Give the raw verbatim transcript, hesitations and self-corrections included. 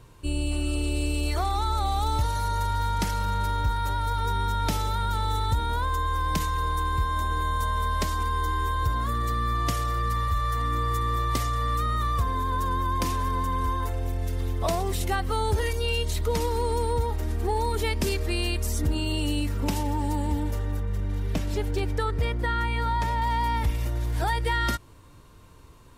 Ouška tvou hrníčku může ti být smíchu, že v těchto detailech hledá